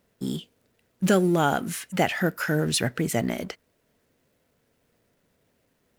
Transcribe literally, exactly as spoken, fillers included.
the love that her curves represented.